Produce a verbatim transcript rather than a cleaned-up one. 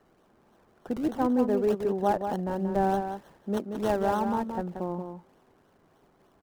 Could you tell me the way to Wat Ananda Mitra Rama Temple?